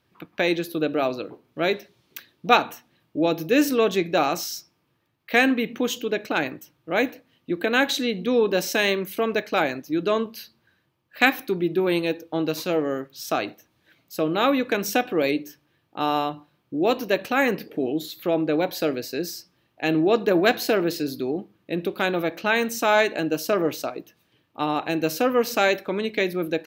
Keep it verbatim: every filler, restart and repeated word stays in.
pages to the browser, right? But what this logic does can be pushed to the client, right? You can actually do the same from the client. You don't have to be doing it on the server side. So now you can separate uh, what the client pulls from the web services and what the web services do into kind of a client side and the server side. Uh, and the server side communicates with the